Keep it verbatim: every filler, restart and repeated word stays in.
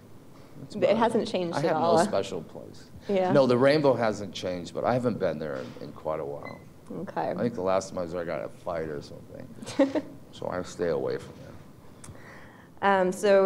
It hasn't changed at all. I have no special place. Yeah. No, the rainbow hasn't changed, but I haven't been there in, in quite a while. Okay. I think the last time I was there, I got in a fight or something. So I stay away from there. Um, so.